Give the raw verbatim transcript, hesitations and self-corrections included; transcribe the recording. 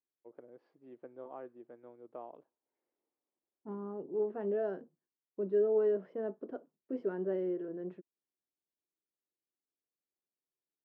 我可能十几分钟、二十几分钟就到了。啊，我反正我觉得我也现在不特不喜欢在伦敦吃